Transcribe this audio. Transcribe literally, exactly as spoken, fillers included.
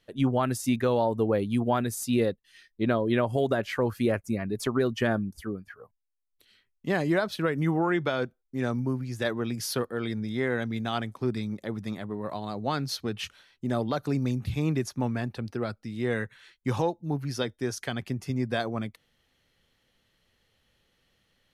you want to see go all the way. You want to see it, you know, you know, hold that trophy at the end. It's a real gem through and through. Yeah, you're absolutely right. And you worry about, you know, movies that release so early in the year. I mean, not including Everything Everywhere All at Once, which, you know, luckily maintained its momentum throughout the year. You hope movies like this kind of continue that when it